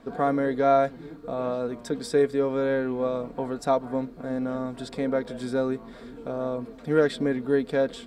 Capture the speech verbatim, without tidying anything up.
The primary guy, uh, they took the safety over there, to, uh, over the top of him, and uh, just came back to Gisele. Uh, he actually made a great catch.